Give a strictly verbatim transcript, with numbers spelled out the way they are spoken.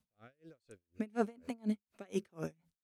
Men forventningerne var ikke høje.